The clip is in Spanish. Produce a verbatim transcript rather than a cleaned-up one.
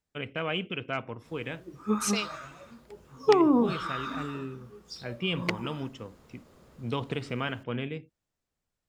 Ahora, estaba ahí, pero estaba por fuera. Sí. Y después, al, al- al tiempo, no mucho, si- dos, tres semanas, ponele,